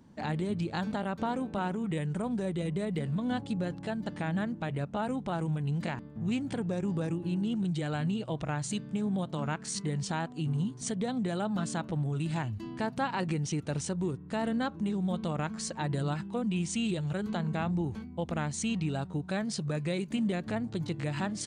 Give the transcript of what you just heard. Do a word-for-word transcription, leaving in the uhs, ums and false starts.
ada di antara paru-paru dan rongga dada dan mengakibatkan tekanan pada paru-paru meningkat. Win terbaru-baru ini menjalani operasi pneumotoraks dan saat ini sedang dalam masa pemulihan, kata agensi tersebut. Karena pneumotoraks adalah kondisi yang rentan kambuh, operasi dilakukan sebagai tindakan pencegahan